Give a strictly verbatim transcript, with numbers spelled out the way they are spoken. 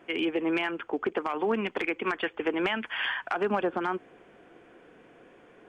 eveniment, cu câteva luni, ne pregătim acest eveniment, avem o rezonanță